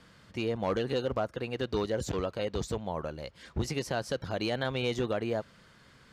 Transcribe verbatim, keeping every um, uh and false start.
ये मॉडल की अगर बात करेंगे तो दो हज़ार सोलह का ये दोस्तों मॉडल है। उसी के साथ साथ हरियाणा में ये जो गाड़ी आप